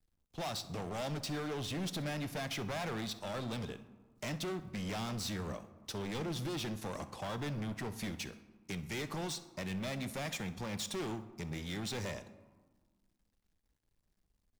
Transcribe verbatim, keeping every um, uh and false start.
Plus, the raw materials used to manufacture batteries are limited. Enter Beyond Zero, Toyota's vision for a carbon-neutral future, in vehicles and in manufacturing plants too, in the years ahead.